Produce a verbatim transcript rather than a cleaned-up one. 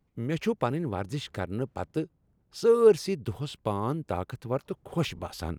مےٚ چھ پنٕنۍ ورزش کرنہٕ پتہٕ سٲرۍسٕے دۄہس پان طاقتور تہٕ خۄش باسان۔